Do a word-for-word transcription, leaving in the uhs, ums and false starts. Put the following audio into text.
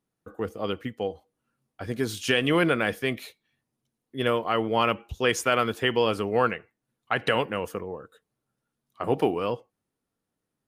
work with other people, I think is genuine. And I think, you know, I want to place that on the table as a warning. I don't know if it'll work. I hope it will.